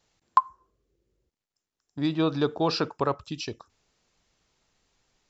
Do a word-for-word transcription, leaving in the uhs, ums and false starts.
видео для кошек про птичек